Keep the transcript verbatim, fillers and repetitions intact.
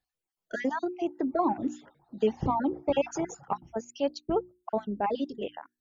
Along with the bones, they found pages of a sketchbook owned by Riera.